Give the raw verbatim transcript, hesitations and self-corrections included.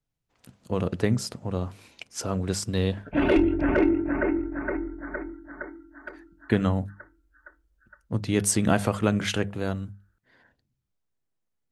Oder denkst oder sagen würdest, nee, genau. Und die jetzigen einfach lang gestreckt werden.